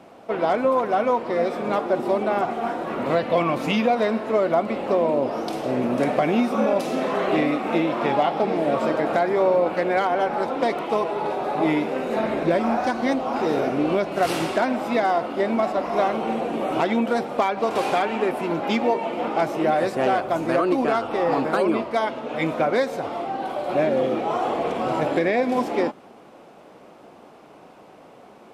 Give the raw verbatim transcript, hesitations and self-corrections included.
Lalo, Lalo, que es una persona reconocida dentro del ámbito eh, del panismo y, y que va como secretario general al respecto, y, y hay mucha gente, nuestra militancia aquí en Mazatlán, hay un respaldo total y definitivo hacia, hacia esta ella. candidatura Verónica que Montaño. Verónica encabeza. Eh, esperemos que